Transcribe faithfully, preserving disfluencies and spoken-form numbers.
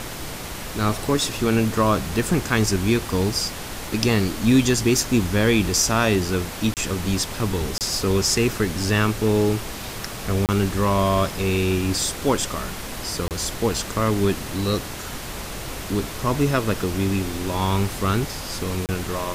Now of course, if you want to draw different kinds of vehicles, again, you just basically vary the size of each of these pebbles. So say for example, I want to draw a sports car. So a sports car would look, would probably have like a really long front. So I'm going to draw